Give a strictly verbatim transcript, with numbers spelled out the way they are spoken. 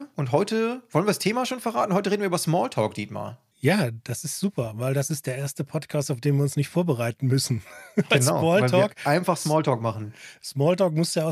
Und heute, wollen wir das Thema schon verraten? Heute reden wir über Smalltalk, Dietmar. Ja, das ist super, weil das ist der erste Podcast, auf den wir uns nicht vorbereiten müssen. Genau, Smalltalk, weil wir einfach Smalltalk machen. Smalltalk muss ja